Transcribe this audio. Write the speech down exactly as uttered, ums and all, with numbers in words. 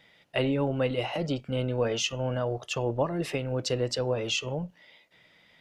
اليوم الأحد اثنين وعشرين أكتوبر ألفين وثلاثة وعشرين